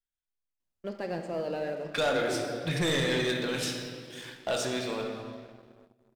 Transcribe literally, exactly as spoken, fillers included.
No está cansado, la verdad. Claro que sí, evidentemente. Así mismo, bueno.